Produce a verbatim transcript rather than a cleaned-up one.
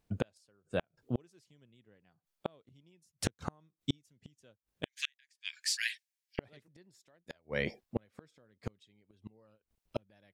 best serve that. What does this human need right now? Oh, he needs to come, eat some pizza, and play Xbox. Right. Right. Like, it didn't start that way. When I first started coaching, it was more of that